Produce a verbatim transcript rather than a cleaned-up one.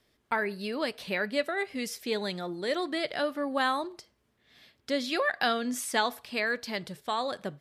Are you a caregiver who's feeling a little bit overwhelmed? Does your own self-care tend to fall at the